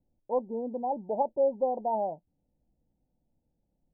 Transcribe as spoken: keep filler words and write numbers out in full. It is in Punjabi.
ਉਹ ਗੇਂਦ ਨਾਲ ਬਹੁਤ ਤੇਜ਼ ਦੌੜਦਾ ਹੈ।